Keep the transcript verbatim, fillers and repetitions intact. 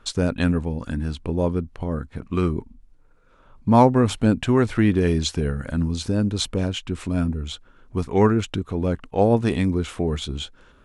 that interval in his beloved park at Loo. Marlborough spent two or three days there and was then dispatched to Flanders with orders to collect all the English forces